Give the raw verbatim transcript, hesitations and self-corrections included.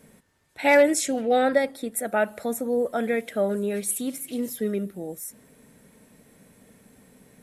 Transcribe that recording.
Parents should warn their kids about possible undertow near seeps in swimming pools.